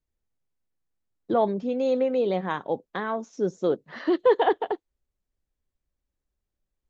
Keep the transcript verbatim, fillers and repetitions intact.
ลมที่นี่ไม่มีเลยค่ะอบอ้าวสุด